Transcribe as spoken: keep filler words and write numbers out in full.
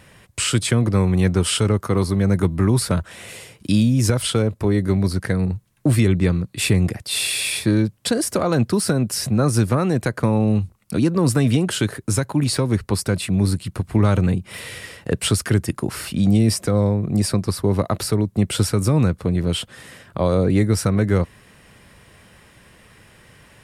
przyciągnął mnie do szeroko rozumianego bluesa i zawsze po jego muzykę uwielbiam sięgać. Często Allen Toussaint nazywany taką no, jedną z największych zakulisowych postaci muzyki popularnej przez krytyków. I nie jest to, nie są to słowa absolutnie przesadzone, ponieważ o jego samego